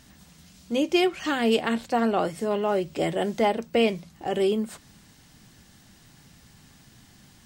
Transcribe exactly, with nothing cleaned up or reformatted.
Nid yw rhai ardaloedd o Loegr yn derbyn yr un